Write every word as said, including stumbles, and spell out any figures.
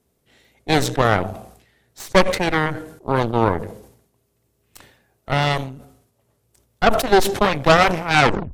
is God, spectator or Lord. Um, up to this point, God had